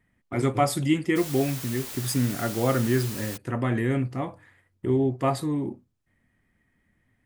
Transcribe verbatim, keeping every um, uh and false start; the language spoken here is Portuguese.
Mas eu passo o dia inteiro bom, entendeu? Tipo assim, agora mesmo, é, trabalhando e tal, eu passo.